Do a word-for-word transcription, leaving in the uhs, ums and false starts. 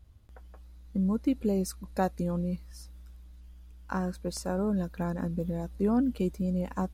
En múltiples ocasiones ha expresado la gran admiración que tiene hacia